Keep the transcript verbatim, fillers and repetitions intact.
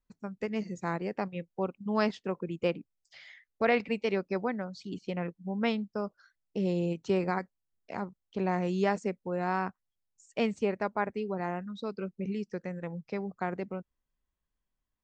bastante necesaria también por nuestro criterio. Por el criterio que, bueno, sí, si en algún momento eh, llega a que la I A se pueda en cierta parte igualar a nosotros, pues listo, tendremos que buscar de pronto